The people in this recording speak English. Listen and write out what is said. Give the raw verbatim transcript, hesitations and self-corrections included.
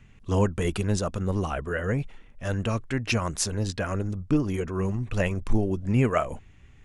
Lord Bacon is up in the library, and Doctor Johnson is down in the billiard room playing pool with Nero.